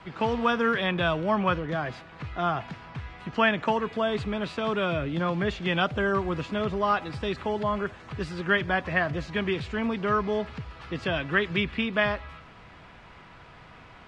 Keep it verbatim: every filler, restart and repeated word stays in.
Cold weather and uh, warm weather guys. Uh, if you play in a colder place, Minnesota, you know, Michigan, up there where the snows a lot and it stays cold longer, this is a great bat to have. This is going to be extremely durable. It's a great B P bat.